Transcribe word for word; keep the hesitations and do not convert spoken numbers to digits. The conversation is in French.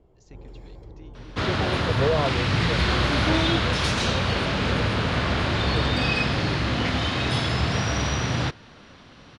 C'est que tu as écouté.